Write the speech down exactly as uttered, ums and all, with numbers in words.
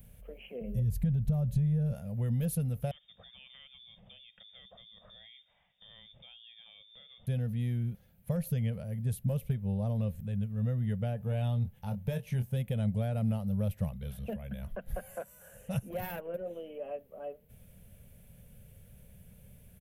Appreciate it. It's good to talk to you. Uh, we're missing the fact interview. First thing, I just most people, I don't know if they remember your background. I bet you're thinking, I'm glad I'm not in the restaurant business right now. Yeah, literally, I've, I've